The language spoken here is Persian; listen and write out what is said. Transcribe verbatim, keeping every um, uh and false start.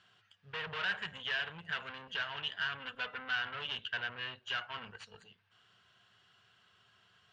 به عبارت دیگر می توانیم جهانی امن و به معنای کلمه جهان بسازیم.